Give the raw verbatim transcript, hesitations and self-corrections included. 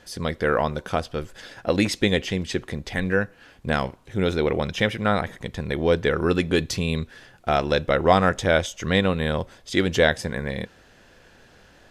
Seemed like they're on the cusp of at least being a championship contender. Now, who knows if they would have won the championship or not? I could contend they would. They're a really good team, uh, led by Ron Artest, Jermaine O'Neal, Steven Jackson, and they